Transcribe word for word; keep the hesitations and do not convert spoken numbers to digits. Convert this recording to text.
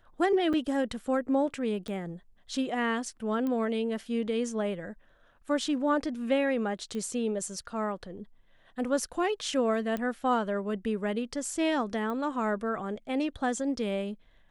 "When may we go to Fort Moultrie again?" she asked one morning a few days later, for she wanted very much to see Missus Carleton, and was quite sure that her father would be ready to sail down the harbor on any pleasant day